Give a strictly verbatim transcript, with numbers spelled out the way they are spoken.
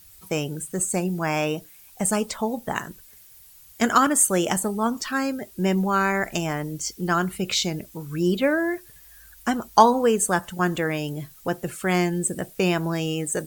things the same way as I told them. And honestly, as a longtime memoir and nonfiction reader, I'm always left wondering what the friends and the families of